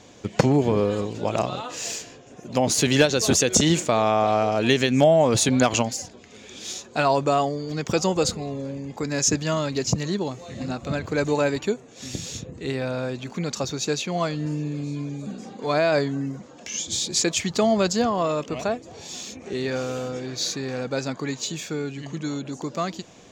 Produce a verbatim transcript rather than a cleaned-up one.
pour euh, voilà, dans ce village associatif à l'événement euh, Submergence. Alors bah, on est présent parce qu'on connaît assez bien Gâtinais Libre, on a pas mal collaboré avec eux et, euh, et du coup notre association a une, ouais, a une sept huit ans on va dire à peu près et euh, c'est à la base un collectif euh, du coup de, de copains qui